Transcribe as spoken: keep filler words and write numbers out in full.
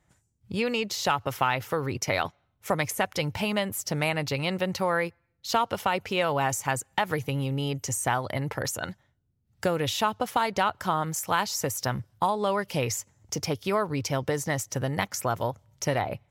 You need Shopify for retail. From accepting payments to managing inventory, Shopify P O S has everything you need to sell in person. Go to shopify.com slash system, all lowercase, to take your retail business to the next level today.